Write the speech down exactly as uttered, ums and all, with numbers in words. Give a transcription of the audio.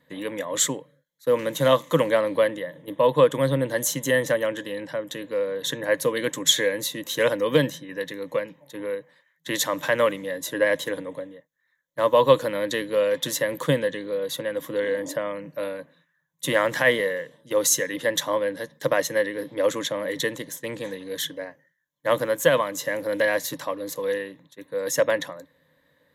的一个描述。所以我们能听到各种各样的观点，你包括中关村论坛期间，像杨志林他们这个甚至还作为一个主持人去提了很多问题的这个观这个这一场 panel 里面，其实大家提了很多观点。然后包括可能这个之前 Queen 的这个训练的负责人，像呃俊阳，他也有写了一篇长文，他他把现在这个描述成 agentic thinking 的一个时代。然后可能再往前，可能大家去讨论所谓这个下半场的。